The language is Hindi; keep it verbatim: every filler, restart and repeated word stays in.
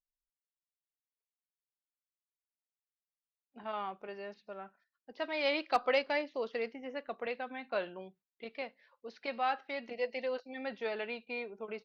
हाँ, प्रेजेंस वाला। अच्छा, मैं यही कपड़े का ही सोच रही थी, जैसे कपड़े का मैं कर लूं। ठीक है। उसके बाद फिर धीरे धीरे उसमें मैं ज्वेलरी की थोड़ी